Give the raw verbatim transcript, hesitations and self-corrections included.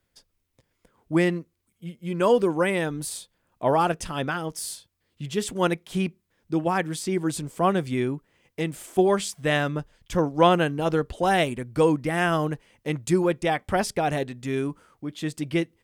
When you, you know the Rams are out of timeouts, you just want to keep the wide receivers in front of you and force them to run another play, to go down and do what Dak Prescott had to do, which is to get